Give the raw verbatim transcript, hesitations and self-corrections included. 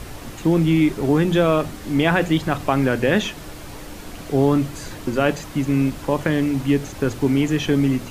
flohen die Rohingya mehrheitlich nach Bangladesch und seit diesen Vorfällen wird das burmesische Militär